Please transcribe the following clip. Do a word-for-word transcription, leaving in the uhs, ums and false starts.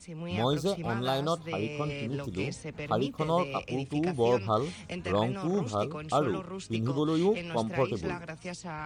মই যে অনলাইনত শাৰীখন কিনিছিলোঁ, শাৰীখনৰ কাপোৰটোও বৰ ভাল, ৰংটোও ভাল আৰু পিন্ধিবলৈও কমফৰ্টেবল।